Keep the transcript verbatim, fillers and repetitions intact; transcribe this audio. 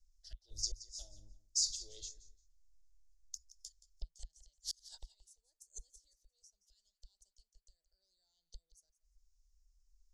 kind of zero-sum situation.